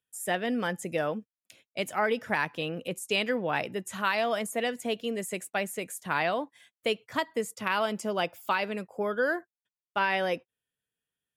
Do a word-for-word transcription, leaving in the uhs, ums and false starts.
seven months ago. It's already cracking. It's standard white. The tile, instead of taking the six by six tile, they cut this tile into like five and a quarter by like